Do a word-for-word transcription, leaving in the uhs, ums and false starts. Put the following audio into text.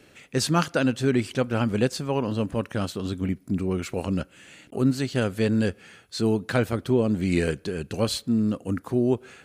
Es macht dann natürlich, ich glaube, da haben wir letzte Woche in unserem Podcast, unsere Geliebten, drüber gesprochen, unsicher, wenn so Kalfaktoren wie Drosten und Co.